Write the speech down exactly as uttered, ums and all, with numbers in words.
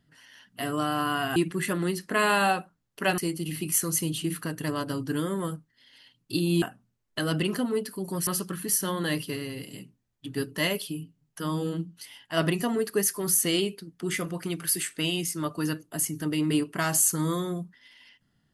Ela me puxa muito para para conceito de ficção científica atrelada ao drama e ela brinca muito com o conceito da nossa profissão, né, que é de biotech. Então, ela brinca muito com esse conceito, puxa um pouquinho pro suspense, uma coisa assim também meio pra ação.